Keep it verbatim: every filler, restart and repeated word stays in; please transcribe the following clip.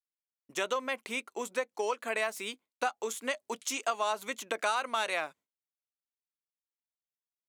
ਜਦੋਂ ਮੈਂ ਠੀਕ ਉਸ ਦੇ ਕੋਲ ਖੜਿਆ ਸੀ ਤਾਂ ਉਸ ਨੇ ਉੱਚੀ ਆਵਾਜ਼ ਵਿੱਚ ਡਕਾਰ ਮਾਰਿਆ।